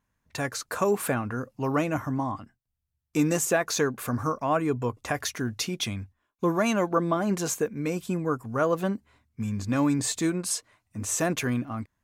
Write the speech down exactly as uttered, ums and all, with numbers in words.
Tech's co-founder Lorena Herman. In this excerpt from her audiobook Textured Teaching, Lorena reminds us that making work relevant means knowing students and centering on